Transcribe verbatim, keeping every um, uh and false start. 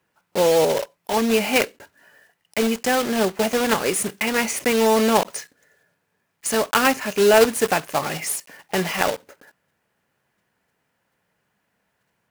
or on your hip, and you don't know whether or not it's an M S thing or not. So I've had loads of advice and help